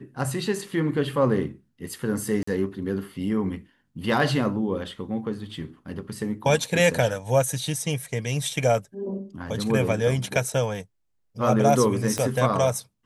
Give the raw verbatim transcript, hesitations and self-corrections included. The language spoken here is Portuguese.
Assiste esse filme que eu te falei, esse francês aí, o primeiro filme, Viagem à Lua, acho que alguma coisa do tipo. Aí depois você me conta Pode o que crer, você cara. achou. Vou assistir sim, fiquei bem instigado. Ah, Pode crer, demorou valeu a então. indicação aí. Um Valeu, abraço, Douglas, a gente Vinícius. se Até a fala. próxima.